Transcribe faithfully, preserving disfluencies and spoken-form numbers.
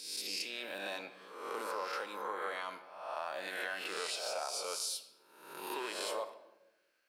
team, and then put them through our training program, uh, and then guarantee their success. So it's really disruptive.